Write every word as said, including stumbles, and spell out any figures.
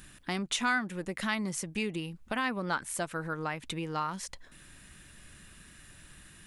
I am charmed with the kindness of beauty, but I will not suffer her life to be lost.